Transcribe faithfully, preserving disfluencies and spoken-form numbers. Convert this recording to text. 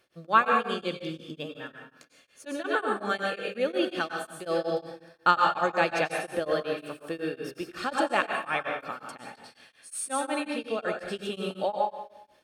why we need to be eating them. So number one, it really helps build uh, our digestibility for foods because of that fiber content. So many people are taking all